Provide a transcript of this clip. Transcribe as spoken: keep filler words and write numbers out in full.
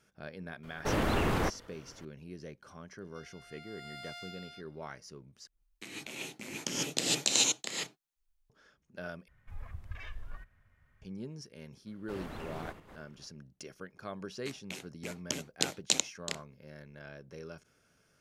uh, in that massive space too, and he is a controversial figure, and you're definitely going to hear why. So, um, opinions, and he really brought um, just some different conversations for the young men of Apogee Strong, and uh, they left